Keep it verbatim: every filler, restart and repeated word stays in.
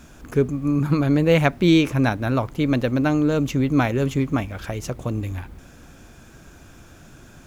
คือมันไม่ได้แฮปปี้ขนาดนั้นหรอกที่มันจะมาตั้งเริ่มชีวิตใหม่เริ่มชีวิตใหม่กับใครสักคนหนึ่งอะ